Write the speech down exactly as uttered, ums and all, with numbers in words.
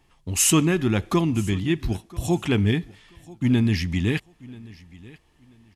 On sonnait de la corne de bélier pour proclamer une année jubilaire.